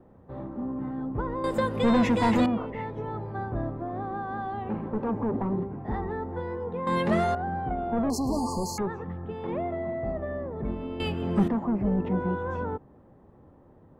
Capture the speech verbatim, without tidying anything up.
无论是发生任何事情，我都会帮你。无论是任何事情，我都会和你站在一起。